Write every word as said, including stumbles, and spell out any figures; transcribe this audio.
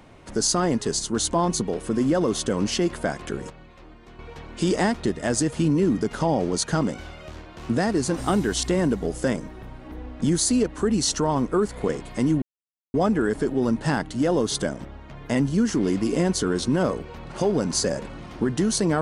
the scientists responsible for the Yellowstone Shake Factory. He acted as if he knew the call was coming. That is an understandable thing. You see a pretty strong earthquake and you wonder if it will impact Yellowstone. And usually the answer is no, Poland said, reducing our